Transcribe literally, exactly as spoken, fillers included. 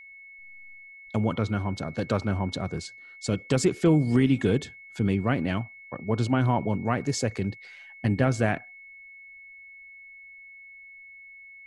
and what does no harm to that does no harm to others. So does it feel really good for me right now? What does my heart want right this second? And does that